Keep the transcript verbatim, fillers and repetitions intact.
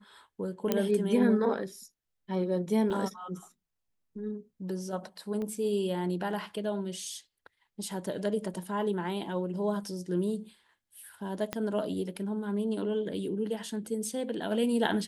وكل هيبقى بيديها اهتمامه. الناقص، هيبقى بيديها الناقص اه بس. مم. بالظبط. وانتي يعني بلح كده ومش مش هتقدري تتفاعلي معاه، او اللي هو هتظلميه. فده كان رأيي، لكن هم عاملين يقولوا يقولوا لي عشان تنساه الاولاني، لا انا